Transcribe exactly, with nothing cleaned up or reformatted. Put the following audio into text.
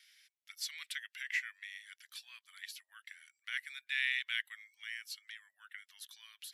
But someone took a picture of me at the club that I used to work at. Back in the day, back when Lance and me were working at those clubs,